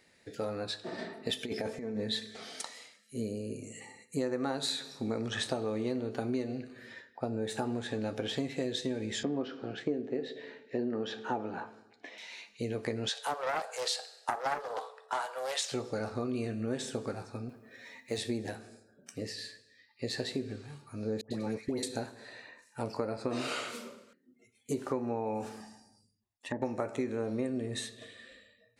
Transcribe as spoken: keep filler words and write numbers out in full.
todas las explicaciones y, y además, como hemos estado oyendo también, cuando estamos en la presencia del Señor y somos conscientes, Él nos habla. Y lo que nos habla es hablado a nuestro corazón, y en nuestro corazón es vida. Es, es así, ¿verdad? Cuando se manifiesta al corazón. Y como se ha compartido también, es